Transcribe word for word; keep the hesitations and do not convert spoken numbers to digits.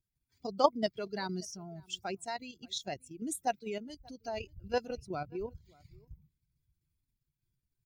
Podobne programy są w Szwajcarii i w Szwecji. My startujemy tutaj we Wrocławiu.